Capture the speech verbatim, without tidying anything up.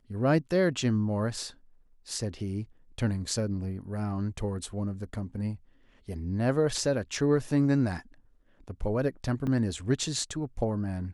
"You're right there, Jim Morris," said he, turning suddenly round towards one of the company. "You never said a truer thing than that. The poetic temperament is riches to a poor man.